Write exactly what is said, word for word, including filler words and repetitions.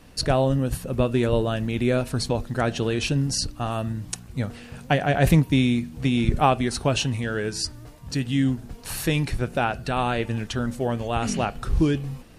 Scallon with Above the Yellow Line Media. First of all, congratulations. Um, you know, I, I think the the obvious question here is, did you think that that dive into turn four in the last lap could